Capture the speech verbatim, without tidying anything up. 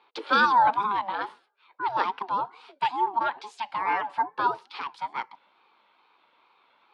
tolerable enough, or likable, that you want to stick around for both types of them.